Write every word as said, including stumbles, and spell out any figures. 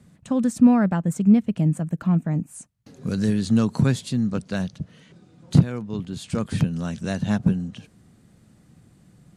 told us more about the significance of the conference. Well, there is no question but that terrible destruction like that happened